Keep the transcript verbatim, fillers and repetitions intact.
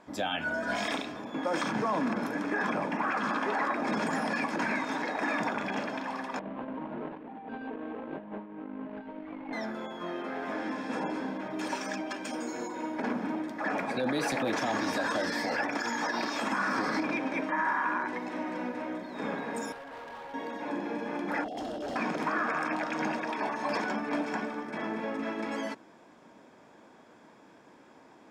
Done. The stronger the shadow. So they're basically zombies that try to fall.